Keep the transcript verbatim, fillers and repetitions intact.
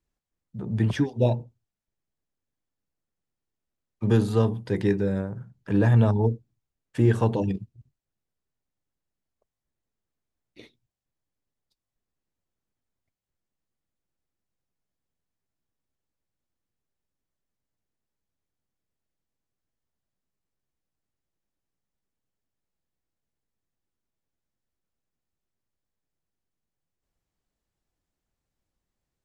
ب- بنشوف بقى. بالظبط كده، اللي احنا اهو في خطأ هنا.